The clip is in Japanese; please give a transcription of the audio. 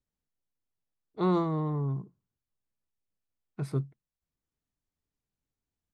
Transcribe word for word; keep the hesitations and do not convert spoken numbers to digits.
うーん。あ、そ